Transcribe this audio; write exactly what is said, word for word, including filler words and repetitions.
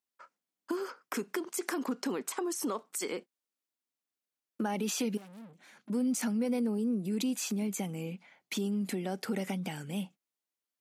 그 끔찍한 고통을 참을 순 없지. 마리 실비아는 문 정면에 놓인 유리 진열장을 빙 둘러 돌아간 다음에